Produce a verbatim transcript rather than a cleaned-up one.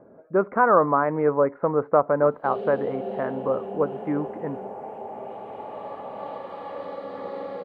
It does kind of remind me of like some of the stuff. I know it's outside the A ten, but what Duke and